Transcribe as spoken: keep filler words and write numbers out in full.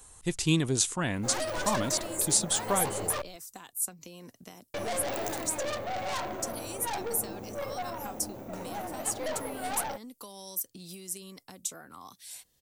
Fifteen of his friends promised to subscribe for it. If that's something that is interesting. Today's episode is all about how to manifest your dreams and goals using a journal.